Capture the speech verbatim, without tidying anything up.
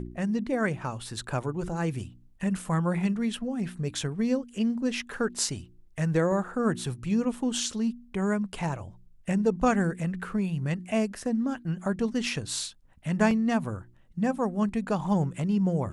and the dairy house is covered with ivy, and Farmer Hendry's wife makes a real English curtsy, and there are herds of beautiful sleek Durham cattle, and the butter and cream and eggs and mutton are delicious, and I never, never want to go home any more.